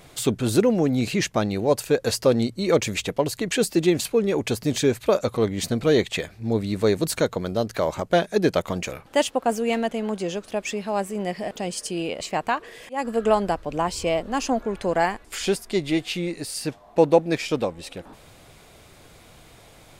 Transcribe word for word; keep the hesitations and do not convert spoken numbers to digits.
Osób z Rumunii, Hiszpanii, Łotwy, Estonii i oczywiście Polski przez tydzień wspólnie uczestniczy w proekologicznym projekcie, mówi wojewódzka komendantka O H P Edyta Kądzior. Też pokazujemy tej młodzieży, która przyjechała z innych części świata, jak wygląda Podlasie, naszą kulturę. Wszystkie dzieci z podobnych środowisk.